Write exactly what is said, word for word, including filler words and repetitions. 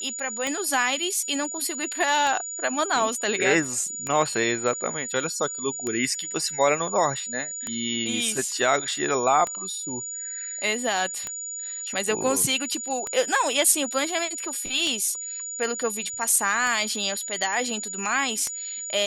ir pra Buenos Aires e não consigo ir pra, pra Manaus, tá ligado? Ex- Nossa, é exatamente. Olha só que loucura. Isso que você mora no norte, né? E Isso, Santiago cheira lá pro sul. exato. Mas eu Tipo, consigo, tipo, eu- não, e assim, o planejamento que eu fiz, pelo que eu vi de passagem, hospedagem e tudo mais,